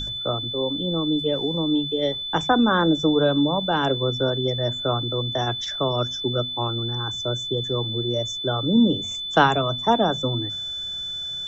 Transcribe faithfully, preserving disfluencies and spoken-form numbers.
رفراندوم اینو میگه اونو میگه. اصلا منظور ما برگزاری رفراندوم در چارچوب قانون اساسی جمهوری اسلامی نیست، فراتر از اونه.